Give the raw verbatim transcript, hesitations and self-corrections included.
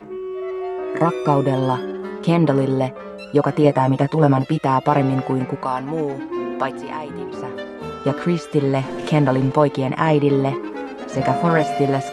Rakkaudella, Kendallille, joka tietää mitä tuleman pitää paremmin kuin kukaan muu, paitsi äitinsä, ja Christille, Kendallin poikien äidille, sekä Forrestille,